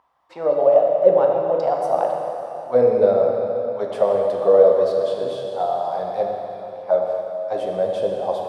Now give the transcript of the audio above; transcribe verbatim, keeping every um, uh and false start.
If you're a lawyer, there might be more downside. When uh, we're trying to grow our businesses uh, and, and have, as you mentioned, hospitality